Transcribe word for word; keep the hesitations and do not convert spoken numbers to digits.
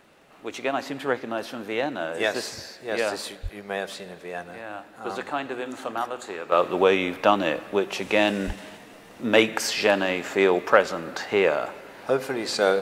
which again I seem to recognize from Vienna. Is yes, this, yes, yeah. this you, you may have seen in Vienna. Yeah. There's um, a kind of informality about the way you've done it, which again makes Genet feel present here. Hopefully so.